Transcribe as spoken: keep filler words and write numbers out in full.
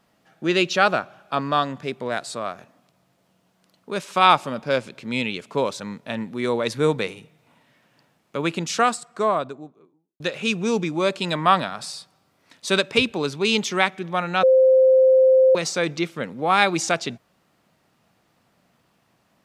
with each other, among people outside. We're far from a perfect community, of course, and, and we always will be. But we can trust God that, we'll, that He will be working among us so that people, as we interact with one another, we're so different. Why are we such a